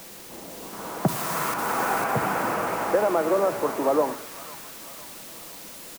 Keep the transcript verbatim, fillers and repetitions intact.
Ven a McDonald's por tu balón.